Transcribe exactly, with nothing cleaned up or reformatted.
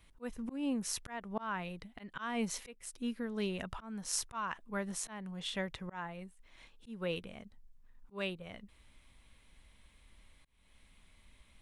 with wings spread wide and eyes fixed eagerly upon the spot where the sun was sure to rise, he waited, waited.